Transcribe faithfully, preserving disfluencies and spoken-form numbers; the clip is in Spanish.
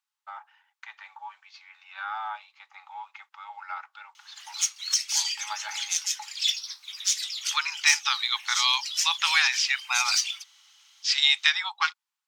que tengo invisibilidad y que tengo que puedo volar, pero pues por, por un tema ya genético. Buen intento, amigo, pero no te voy a decir nada. Si te digo cuál